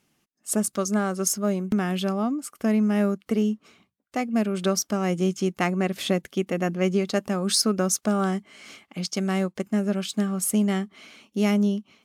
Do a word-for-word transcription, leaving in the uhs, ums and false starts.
sa spoznala so svojím manželom, s ktorým majú tri takmer už dospelé deti, takmer všetky, teda dve dievčatá už sú dospelé a ešte majú pätnásťročného syna. Jani,